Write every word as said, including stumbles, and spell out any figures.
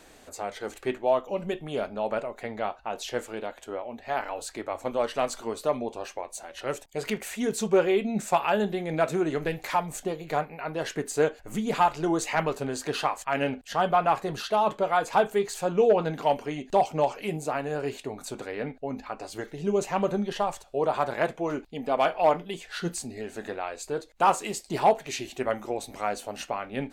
Zeitschrift Pitwalk und mit mir, Norbert Okenga, als Chefredakteur und Herausgeber von Deutschlands größter Motorsportzeitschrift. Es gibt viel zu bereden, vor allen Dingen natürlich um den Kampf der Giganten an der Spitze. Wie hat Lewis Hamilton es geschafft, einen scheinbar nach dem Start bereits halbwegs verlorenen Grand Prix doch noch in seine Richtung zu drehen? Und hat das wirklich Lewis Hamilton geschafft? Oder hat Red Bull ihm dabei ordentlich Schützenhilfe geleistet? Das ist die Hauptgeschichte beim Großen Preis von Spanien.